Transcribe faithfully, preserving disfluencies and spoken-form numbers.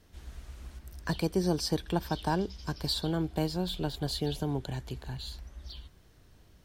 Aquest és el cercle fatal a què són empeses les nacions democràtiques.